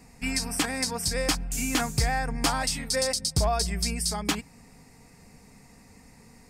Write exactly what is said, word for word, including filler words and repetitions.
Vivo sem você e não quero mais te ver. Pode vir sua amiga.